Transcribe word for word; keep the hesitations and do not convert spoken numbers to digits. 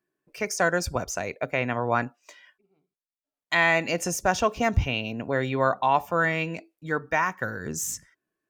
Kickstarter's website. Okay, number one. And it's a special campaign where you are offering your backers